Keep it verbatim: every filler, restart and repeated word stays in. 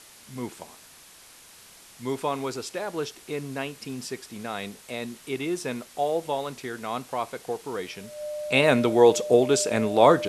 MUFON. MUFON was established in nineteen sixty-nine, and it is an all-volunteer nonprofit corporation and the world's oldest and largest